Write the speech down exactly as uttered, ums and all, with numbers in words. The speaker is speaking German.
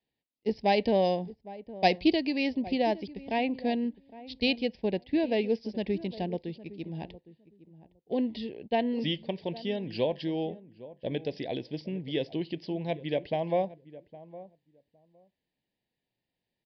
ist weiter bei Peter gewesen. Peter hat sich befreien können, steht jetzt vor der Tür, weil Justus natürlich den Standort durchgegeben hat. Und dann... Sie konfrontieren Giorgio damit, dass sie alles wissen, wie er es durchgezogen hat, wie der Plan war.